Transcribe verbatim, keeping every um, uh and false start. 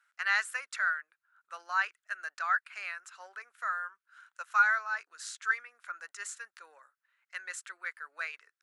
and as they turned, the light in the dark hands holding firm, the firelight was streaming from the distant door, and Mister Wicker waited.